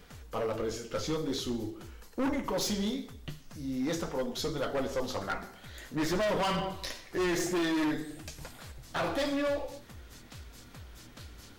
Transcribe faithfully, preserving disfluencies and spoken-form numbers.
para la presentación de su único C D y esta producción de la cual estamos hablando. Mi estimado Juan, este, Artemio